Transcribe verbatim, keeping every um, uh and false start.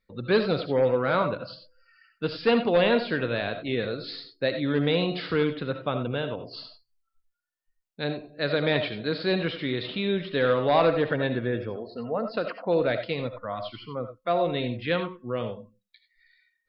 the business world around us? The simple answer to that is that you remain true to the fundamentals. And as I mentioned, this industry is huge. There are a lot of different individuals. And one such quote I came across was from a fellow named Jim Rohn.